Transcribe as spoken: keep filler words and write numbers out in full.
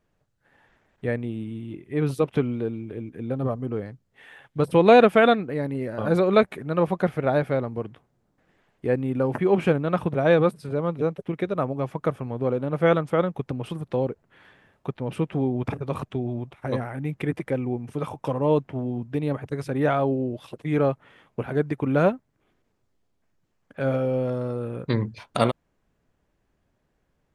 يعني ايه بالظبط ال- ال- ال- اللي انا بعمله يعني. بس والله انا فعلا يعني اه. عايز اقول لك ان انا بفكر في الرعايه فعلا برضو. يعني لو في اوبشن ان انا اخد رعايه بس زي ما انت زي ما انت بتقول كده، انا ممكن افكر في الموضوع، لان انا فعلا فعلا كنت مبسوط في الطوارئ. كنت مبسوط و- وتحت ضغط اه. ويعني كريتيكال، والمفروض اخد قرارات والدنيا محتاجه سريعه وخطيره والحاجات دي كلها. أه... مم. انا